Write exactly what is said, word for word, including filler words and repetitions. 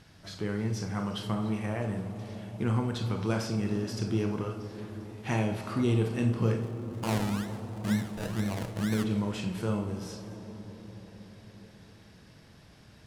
experience and how much fun we had, and you know how much of a blessing it is to be able to have creative input on, you know, a major motion film is